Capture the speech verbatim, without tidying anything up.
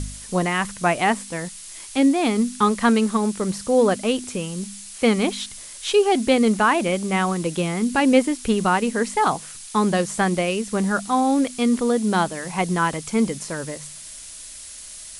when asked by Esther, and then, on coming home from school at eighteen, finished, she had been invited now and again by Missus Peabody herself on those Sundays when her own invalid mother had not attended service.